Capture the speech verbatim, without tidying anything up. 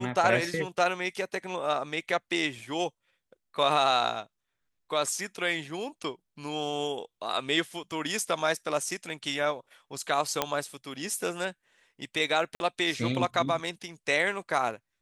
juntaram, parece... eles juntaram meio que a tecno... meio que a Peugeot com a, com a Citroën junto, no meio futurista, mais pela Citroën, que é... os carros são mais futuristas, né? E pegaram pela Peugeot sim, pelo acabamento interno, cara.